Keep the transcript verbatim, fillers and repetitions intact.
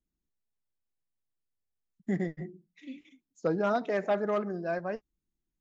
सही है, हाँ कैसा भी रोल मिल जाए भाई,